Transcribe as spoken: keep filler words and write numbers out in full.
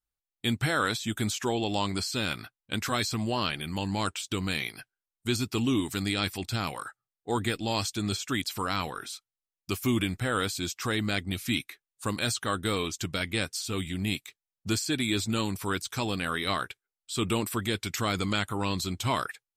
In Paris, you can stroll along the Seine and try some wine in Montmartre's Domaine, visit the Louvre and the Eiffel Tower, or get lost in the streets for hours. The food in Paris is très magnifique, from escargots to baguettes so unique. The city is known for its culinary art, so don't forget to try the macarons and tart,